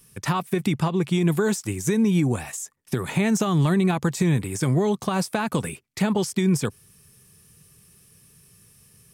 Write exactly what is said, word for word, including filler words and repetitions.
the top fifty public universities in the U S Through hands-on learning opportunities and world-class faculty, Temple students are